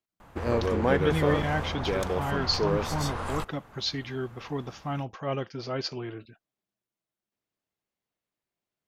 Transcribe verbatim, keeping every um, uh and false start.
Of the microphone. Many reactions require some form of workup procedure before the final product is isolated.